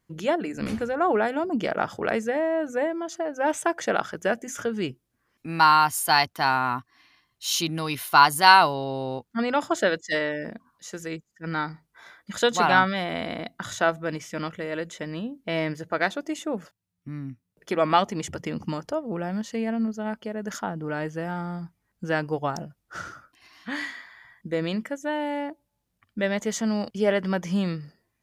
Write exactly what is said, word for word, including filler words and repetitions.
מגיע לי, זה מין כזה, לא, אולי לא מגיע לך, אולי זה, זה מה ש... זה השק שלך, את זה את תסחבי. מה עשה את השינוי פאזה, או... אני לא חושבת ש... שזה התקנה. אני חושבת וואלה. שגם uh, עכשיו בניסיונות לילד שני, um, זה פגש אותי שוב. Mm. כאילו אמרתי משפטים כמו, טוב, אולי מה שיהיה לנו זה רק ילד אחד, אולי זה, ה... זה הגורל. במין כזה, באמת יש לנו ילד מדהים,